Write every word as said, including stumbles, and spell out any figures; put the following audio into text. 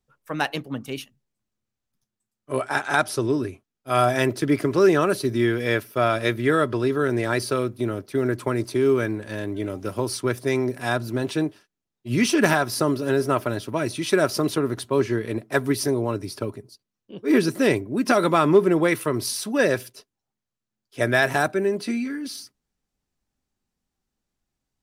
from that implementation. Oh, absolutely. Uh, and to be completely honest with you, if uh, if you're a believer in the I S O, you know, two twenty-two and and you know the whole Swift thing Abs mentioned, you should have some, and it's not financial advice, you should have some sort of exposure in every single one of these tokens. But here's the thing: we talk about moving away from Swift. Can that happen in two years?